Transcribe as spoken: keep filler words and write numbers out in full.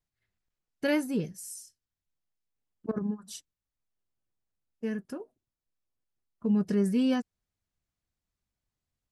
Tres días, por mucho, ¿cierto? Como tres días.